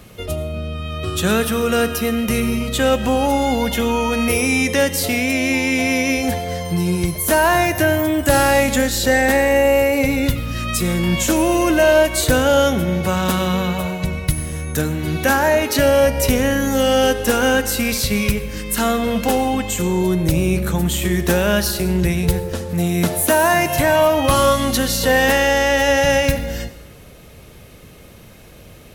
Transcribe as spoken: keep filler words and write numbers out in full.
遮住了天地，遮不住你的情，你在等待着谁？建筑了城堡，等待着天鹅的气息，藏不住你空虚的心灵。你在眺望着谁？